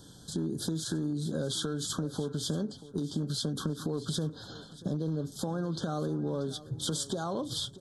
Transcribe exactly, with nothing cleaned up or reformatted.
Fisheries uh, surged twenty-four percent, eighteen percent, twenty-four percent. And then the final tally was, so scallops,